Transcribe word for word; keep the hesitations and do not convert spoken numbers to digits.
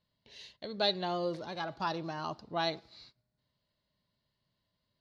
Everybody knows I got a potty mouth, right?